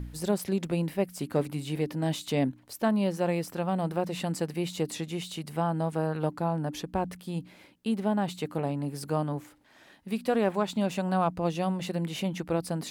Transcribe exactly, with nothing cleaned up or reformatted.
Wzrost liczby infekcji COVID dziewiętnaście. W stanie zarejestrowano dwa tysiące dwieście trzydzieści dwa nowe lokalne przypadki i dwanaście kolejnych zgonów. Wiktoria właśnie osiągnęła poziom siedemdziesiąt procent